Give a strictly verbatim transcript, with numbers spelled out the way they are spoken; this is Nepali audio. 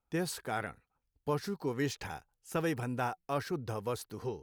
त्यसकारण पशुको विष्ठा सबैभन्दा अशुद्ध वस्तु हो।